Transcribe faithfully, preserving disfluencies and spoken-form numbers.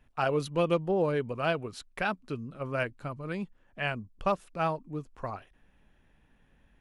I was but a boy, but I was captain of that company, and puffed out with pride.